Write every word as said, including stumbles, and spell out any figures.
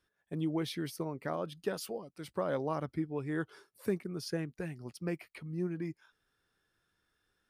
and you wish you were still in college, guess what? There's probably a lot of people here thinking the same thing. Let's make a community